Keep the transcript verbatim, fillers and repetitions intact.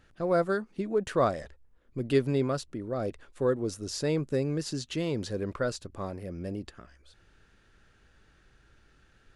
However, he would try it. McGivney must be right, for it was the same thing Missus James had impressed upon him many times.